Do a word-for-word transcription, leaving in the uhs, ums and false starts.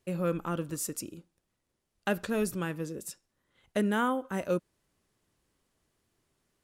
a home out of the city. I've closed my visit, and now I open